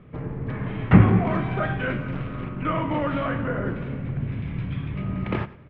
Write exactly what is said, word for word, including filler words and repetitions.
No more sickness! No more nightmares!